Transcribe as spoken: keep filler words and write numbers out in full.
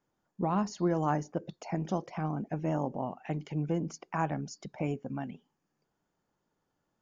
Ross realized the potential talent available and convinced Adams to pay the money.